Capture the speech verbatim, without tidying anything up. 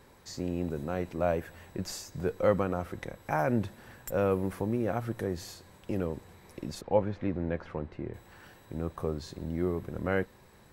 Scene, the nightlife, it's the urban Africa. And um, for me, Africa is, you know, it's obviously the next frontier, you know, because in Europe, in America,